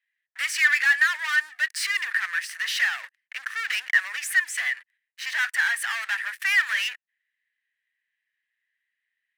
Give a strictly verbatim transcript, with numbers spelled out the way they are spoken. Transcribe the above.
This year we got not one, but two newcomers to the show, including Emily Simpson. She talked to us all about her family.